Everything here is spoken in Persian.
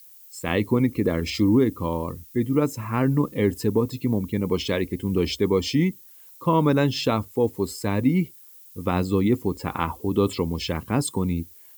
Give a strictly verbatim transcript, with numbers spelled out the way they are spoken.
سعی کنید که در شروع کار به دور از هر نوع ارتباطی که ممکنه با شریکتون داشته باشید کاملا شفاف و صریح وظایف و تعهدات رو مشخص کنید